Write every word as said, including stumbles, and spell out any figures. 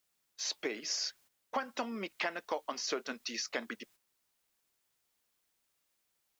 space, quantum mechanical uncertainties can be